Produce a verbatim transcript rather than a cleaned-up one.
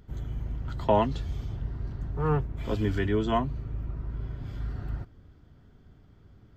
I can't. Mm. Got my videos on.